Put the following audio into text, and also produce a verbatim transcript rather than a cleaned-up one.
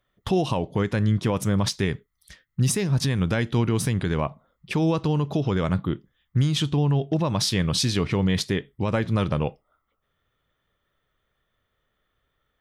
党派を超えた人気を集めまして、にせんはちねんの大統領選挙では共和党の候補ではなく民主党のオバマ氏への支持を表明して話題となるなど、